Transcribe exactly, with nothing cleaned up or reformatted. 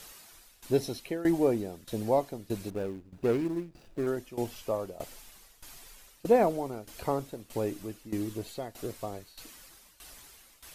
This is Kerry Williams, and welcome to today's Daily Spiritual Startup. Today I want to contemplate with you the sacrifice